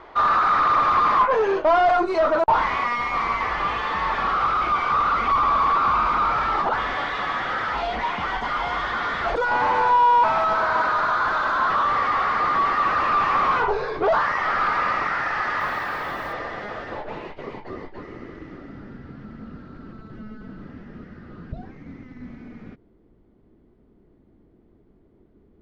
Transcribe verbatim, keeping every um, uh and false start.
아, 여기 약간